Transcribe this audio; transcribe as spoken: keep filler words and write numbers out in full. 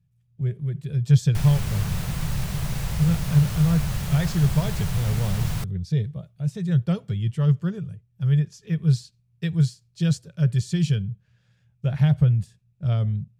with, with uh, just said heartbreak. And I, and, and I, I actually replied to him. I don't know why, he's never going to see it, but I said, you know, don't be. You drove brilliantly. I mean, it's it was it was just a decision that happened um,